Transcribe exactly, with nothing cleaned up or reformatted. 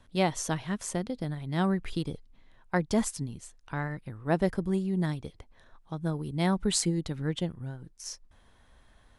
Yes, I have said it, and I now repeat it. Our destinies are irrevocably united, although we now pursue divergent roads.